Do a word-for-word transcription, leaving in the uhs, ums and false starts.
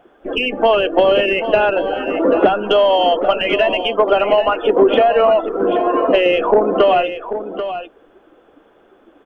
equipo, de poder estar dando con el gran equipo que armó Maxi Puyaro eh, junto al junto al